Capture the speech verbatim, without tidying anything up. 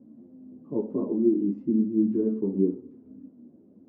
how far away is Hillview Drive from here?